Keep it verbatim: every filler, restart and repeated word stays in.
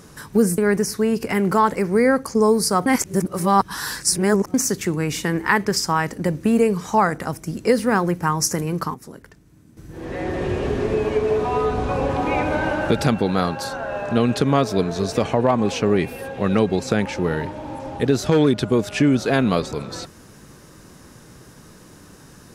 was there this week and got a rare close-up of a similar situation at the site, the beating heart of the Israeli-Palestinian conflict. The Temple Mount, known to Muslims as the Haram al-Sharif, or Noble Sanctuary. It is holy to both Jews and Muslims.